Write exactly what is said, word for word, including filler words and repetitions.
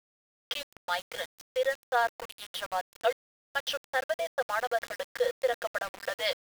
Migrant, பிறசார் குடியேற்றவாதிகள் மற்றும் சர்வதேச மாணவர்களுக்கு திறக்கப்பட உள்ளது.